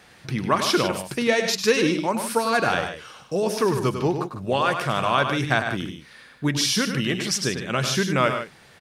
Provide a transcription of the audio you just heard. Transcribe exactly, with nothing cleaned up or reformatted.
Russianoff, P H D, on Friday, author of the book Why Can't I Be Happy, which should be interesting. And I should note,